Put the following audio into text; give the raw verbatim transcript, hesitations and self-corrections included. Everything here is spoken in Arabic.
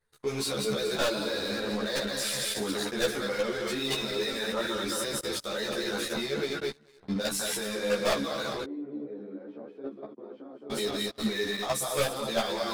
مسألة الهرمونات والاختلاف البيولوجي ما بين الراجل والست في طريقة التفكير، بس برضه الأشعة بيأثر يعني